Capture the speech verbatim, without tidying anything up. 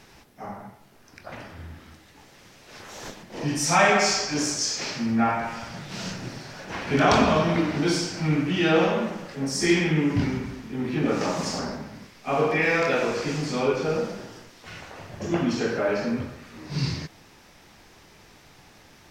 Ja. Die Zeit ist knapp. Genau genommen müssten wir in zehn Minuten im Kindergarten sein. Aber der, der dorthin sollte, tut nicht dergleichen.